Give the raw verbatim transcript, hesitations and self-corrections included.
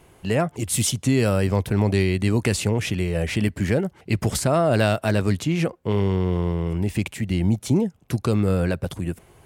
l'air et de susciter euh, éventuellement des, des vocations chez les, chez les plus jeunes. Et pour ça, à la, à la Voltige, on effectue des meetings, tout comme euh, la patrouille de